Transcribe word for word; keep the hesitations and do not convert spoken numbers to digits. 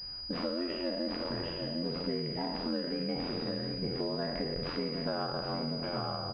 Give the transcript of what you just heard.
The solution to this question would be absolutely necessary before there could be development in the car.